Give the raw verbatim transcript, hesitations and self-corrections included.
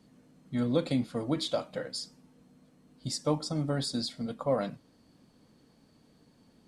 You're looking for witch-doctors. He spoke some verses from the Koran.